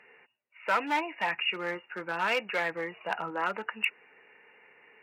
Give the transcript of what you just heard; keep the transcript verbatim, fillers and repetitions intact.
Some manufacturers provide drivers that allow the control